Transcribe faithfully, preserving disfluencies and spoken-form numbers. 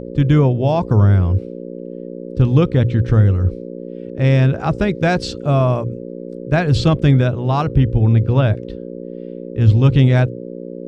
to do a walk around, to look at your trailer. And I think that's uh, that is something that a lot of people neglect, is looking at